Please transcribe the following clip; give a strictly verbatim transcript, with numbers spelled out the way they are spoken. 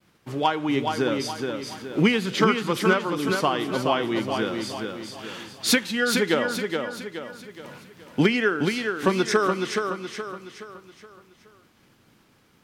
of why we exist. We as a church must never lose sight of why we exist. Six years ago, leaders from the church